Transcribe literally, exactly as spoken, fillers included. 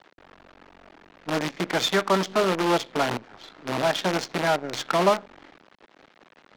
L'edificació consta de dues plantes, la baixa destinada a escola